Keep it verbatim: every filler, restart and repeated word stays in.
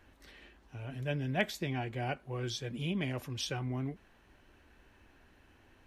Uh, and then the next thing I got was an email from someone